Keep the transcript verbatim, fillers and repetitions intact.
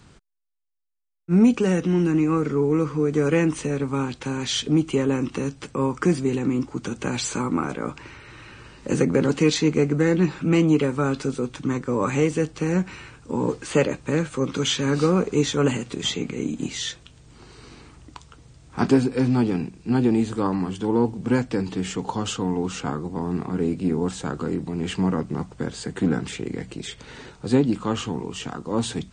Mit lehet mondani arról, hogy a rendszerváltás mit jelentett a közvéleménykutatás számára? Ezekben a térségekben mennyire változott meg a helyzete, a szerepe, fontossága és a lehetőségei is? Hát ez, ez nagyon, nagyon izgalmas dolog, rettentő sok hasonlóság van a régi országaiban, és maradnak persze különbségek is. Az egyik hasonlóság az, hogy